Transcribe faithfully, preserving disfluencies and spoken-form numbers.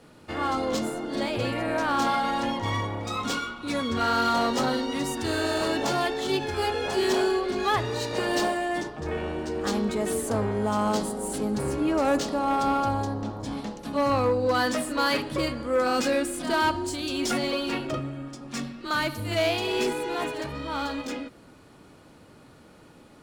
House later on, your mom understood, but she couldn't do much good. I'm just so lost since you're gone. For once my kid brother stopped teasing. My face must have hung